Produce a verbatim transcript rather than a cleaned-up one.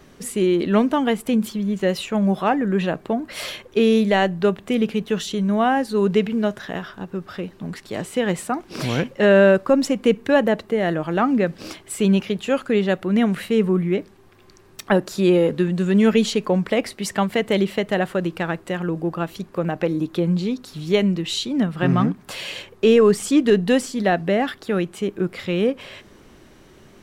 C'est longtemps resté une civilisation orale, le Japon, et il a adopté l'écriture chinoise au début de notre ère, à peu près, donc ce qui est assez récent. Ouais. Euh, comme c'était peu adapté à leur langue, c'est une écriture que les Japonais ont fait évoluer, euh, qui est de, devenue riche et complexe, puisqu'en fait, elle est faite à la fois des caractères logographiques qu'on appelle les kanji, qui viennent de Chine, vraiment, mmh. et aussi de deux syllabaires qui ont été, eux, créés,